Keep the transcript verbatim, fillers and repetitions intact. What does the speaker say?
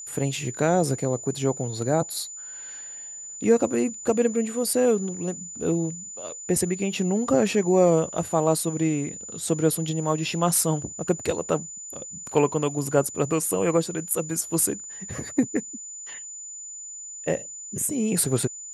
frente de casa, que ela cuida de alguns gatos. E eu acabei, acabei lembrando de você. Eu, não lem- eu, ah, percebi que a gente nunca chegou a, a falar sobre, sobre o assunto de animal de estimação. Até porque ela tá ah, colocando alguns gatos para adoção e eu gostaria de saber se você. É, sim, se você